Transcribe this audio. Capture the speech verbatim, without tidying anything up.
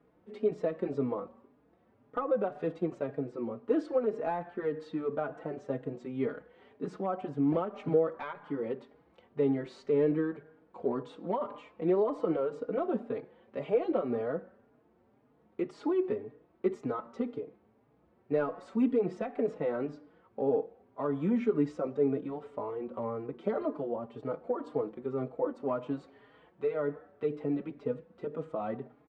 fifteen seconds a month. Probably about fifteen seconds a month. This one is accurate to about ten seconds a year. This watch is much more accurate than your standard quartz watch. And you'll also notice another thing. The hand on there, it's sweeping. It's not ticking. Now, sweeping seconds hands oh, are usually something that you'll find on mechanical watches, not quartz ones, because on quartz watches, they are they tend to be typified